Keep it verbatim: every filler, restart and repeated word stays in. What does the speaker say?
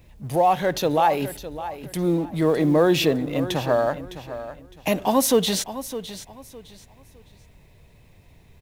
brought her to life through your immersion into her, and also just also just also just